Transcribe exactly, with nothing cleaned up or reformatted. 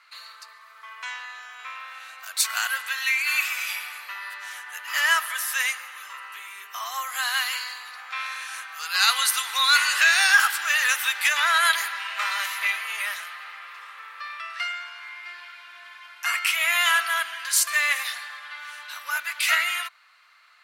I try to believe that everything will be alright, but I was the one left with a gun in my hand. I can't understand how I became